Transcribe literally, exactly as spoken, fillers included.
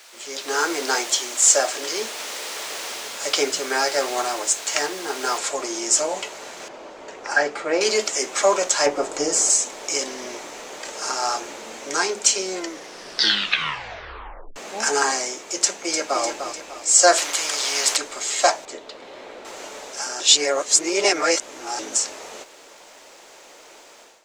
Vietnam in nineteen seventy. I came to America when I was ten. I'm now forty years old. I created a prototype of this in um, nineteen and I it took me about, about seventeen years to perfect it. Uh,